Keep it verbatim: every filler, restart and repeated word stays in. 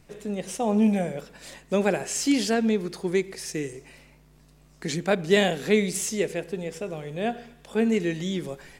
Tenir ça en une heure. Donc voilà, si jamais vous trouvez que c'est que j'ai pas bien réussi à faire tenir ça dans une heure, prenez le livre